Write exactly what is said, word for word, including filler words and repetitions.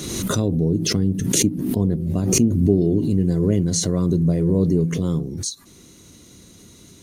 Cowboy trying to keep on a bucking bull in an arena surrounded by rodeo clowns.